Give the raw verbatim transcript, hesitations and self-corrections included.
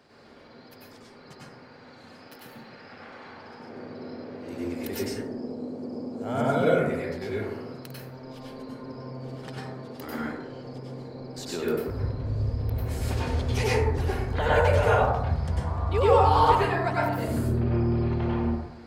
You can fix it? Uh, that'd be good too. Alright. Let's do it. Let me go! You are all gonna run this!